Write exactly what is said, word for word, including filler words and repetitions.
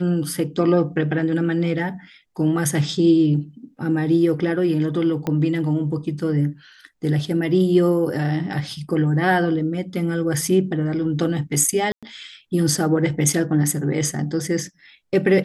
un sector lo preparan de una manera con más ají amarillo claro y en el otro lo combinan con un poquito de, del ají amarillo, eh, ají colorado, le meten algo así para darle un tono especial y un sabor especial con la cerveza. Entonces, he, pre-